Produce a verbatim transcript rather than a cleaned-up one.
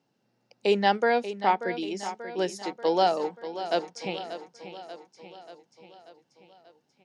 A number of properties listed below obtain.